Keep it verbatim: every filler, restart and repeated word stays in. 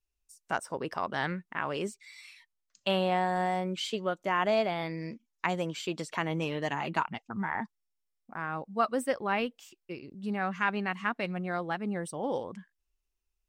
That's what we call them, owies. And she looked at it, and I think she just kind of knew that I had gotten it from her. Wow. What was it like, you know, having that happen when you're eleven years old?